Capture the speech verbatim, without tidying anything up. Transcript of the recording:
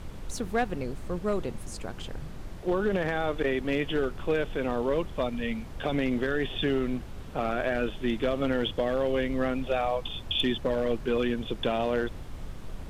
of revenue for road infrastructure. We're going to have a major cliff in our road funding coming very soon uh, as the governor's borrowing runs out. She's borrowed billions of dollars.